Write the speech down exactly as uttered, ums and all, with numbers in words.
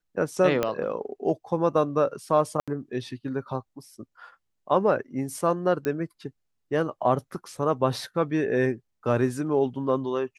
Ya sen e, Eyvallah. o komadan da sağ salim e, şekilde kalkmışsın. Ama insanlar demek ki yani artık sana başka bir e, garezi mi olduğundan dolayı